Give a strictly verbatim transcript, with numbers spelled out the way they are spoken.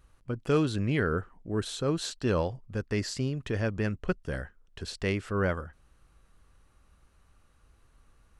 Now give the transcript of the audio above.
But those nearer were so still that they seemed to have been put there to stay forever.